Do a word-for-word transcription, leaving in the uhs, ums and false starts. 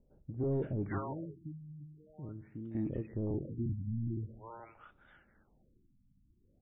Draw a dimension and see, okay,